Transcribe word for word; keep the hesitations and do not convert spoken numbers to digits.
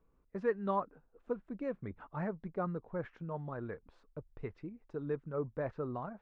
Is it not, for, forgive me, I have begun the question on my lips, a pity to live no better life?